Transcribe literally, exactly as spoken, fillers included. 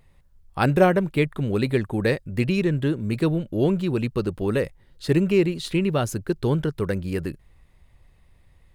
அன்றாடம் கேட்கும் ஒலிகள்கூட திடீரென்று மிகவும் ஓங்கி ஒலிப்பது போல சிருங்கேரி ஸ்ரீநிவாசுக்குத் தோன்றத் தொடங்கியது.